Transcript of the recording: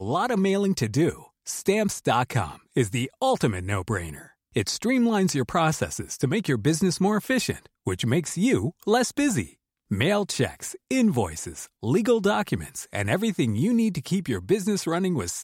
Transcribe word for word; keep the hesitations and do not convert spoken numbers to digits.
A lot of mailing to do. Stamps dot com is the ultimate no-brainer. It streamlines your processes to make your business more efficient, which makes you less busy. Mail checks, invoices, legal documents, and everything you need to keep your business running with